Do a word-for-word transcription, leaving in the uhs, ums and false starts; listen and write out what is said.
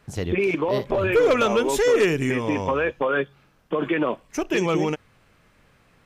En serio. Sí, vos eh, podés. Estoy hablando en serio. Sí, sí, podés, podés. ¿Por qué no? Yo tengo sí, alguna...